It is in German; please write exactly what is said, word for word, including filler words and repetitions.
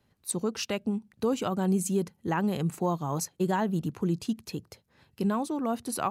Zurückstecken, durchorganisiert, lange im Voraus, egal wie die Politik tickt. Genauso läuft es auch